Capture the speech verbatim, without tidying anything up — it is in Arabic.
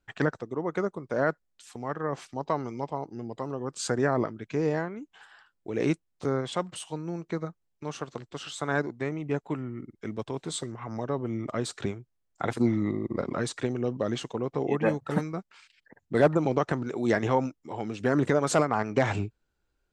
احكي لك تجربة كده. كنت قاعد في مرة في مطعم من مطعم من مطاعم الوجبات السريعة الأمريكية يعني، ولقيت شاب صغنون كده اتناشر تلتاشر سنة قاعد قدامي بياكل البطاطس المحمرة بالآيس كريم. عارف ال- الآيس كريم اللي هو بيبقى عليه شوكولاتة ايه وأوريو ده؟ والكلام ده. بجد الموضوع كان بن- يعني هو هو مش بيعمل كده مثلا عن جهل،